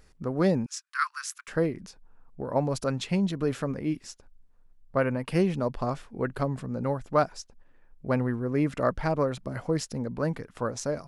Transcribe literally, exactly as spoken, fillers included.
The winds, doubtless the trades, were almost unchangeably from the east, but an occasional puff would come from the northwest, when we relieved our paddlers by hoisting a blanket for a sail.